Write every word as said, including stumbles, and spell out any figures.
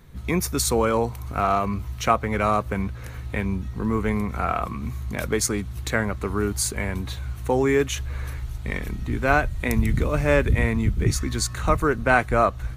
into the soil, um, chopping it up and and removing, um, yeah, basically tearing up the roots and foliage, and do that, and you go ahead and you basically just cover it back up